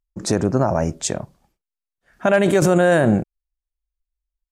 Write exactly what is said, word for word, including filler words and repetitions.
국제로도 나와 있죠. 하나님께서는